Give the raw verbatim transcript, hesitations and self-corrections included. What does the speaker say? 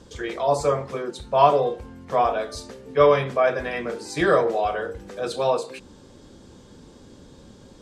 industry also includes bottled products going by the name of Zero Water, as well as